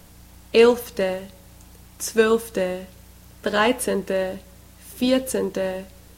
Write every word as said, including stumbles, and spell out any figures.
elfte, zwölfte, dreizehnte, vierzehnte,